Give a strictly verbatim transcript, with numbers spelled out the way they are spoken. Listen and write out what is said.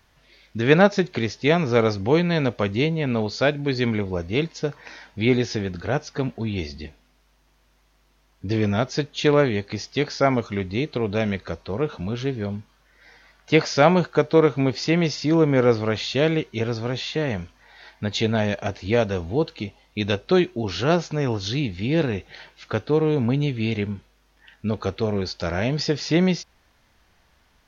двенадцать крестьян за разбойное нападение на усадьбу землевладельца в Елисаветградском уезде. двенадцать человек из тех самых людей, трудами которых мы живем. Тех самых, которых мы всеми силами развращали и развращаем, начиная от яда водки и до той ужасной лжи веры, в которую мы не верим, но которую стараемся всеми силами